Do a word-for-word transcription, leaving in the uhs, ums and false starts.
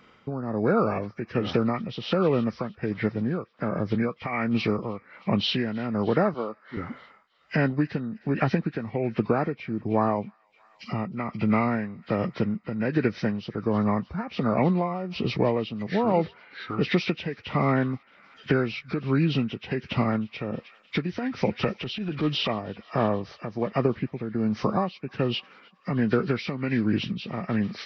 we're not aware of because they're not necessarily on the front page of the New York, uh, of the New York Times or, or on C N N or whatever. Yeah. And we can, we, I think we can hold the gratitude while uh, not denying the, the, the negative things that are going on, perhaps in our own lives as well as in the sure, world. Sure. It's just to take time. There's good reason to take time to to be thankful, to, to see the good side of, of what other people are doing for us because, I mean, there, there's so many reasons. Uh, I mean,